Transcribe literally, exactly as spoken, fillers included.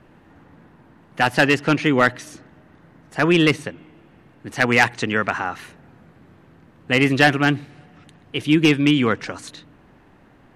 That's how this country works. It's how we listen. It's how we act on your behalf. Ladies and gentlemen, if you give me your trust,